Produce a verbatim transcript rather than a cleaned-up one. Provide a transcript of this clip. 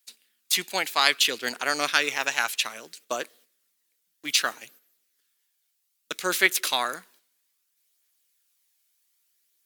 two point five children. I don't know how you have a half child, but we try. The perfect car.